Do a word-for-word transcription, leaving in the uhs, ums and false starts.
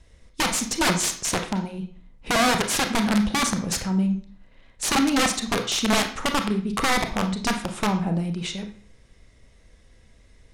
"Yes, it is," said Fanny, who knew that something unpleasant was coming, something as to which she might probably be called upon to differ from her ladyship.